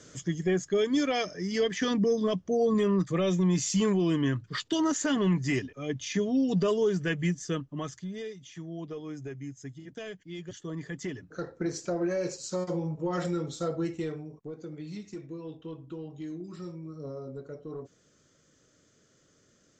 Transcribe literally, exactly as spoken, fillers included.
китайского мира, и вообще он был наполнен разными символами. Что на самом деле? Чего удалось добиться Москве, чего удалось добиться Китаю, и что они хотели? Как представляется, самым важным событием в этом визите был тот долгий ужин, на котором